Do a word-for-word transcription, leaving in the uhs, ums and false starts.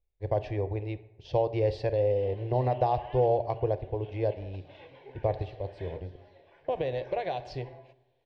che faccio io, quindi so di essere non adatto a quella tipologia di, di partecipazioni. Va bene, ragazzi,